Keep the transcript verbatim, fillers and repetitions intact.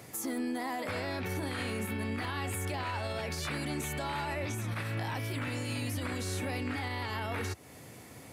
That airplanes in the night sky like shooting stars. I could really use a wish right now.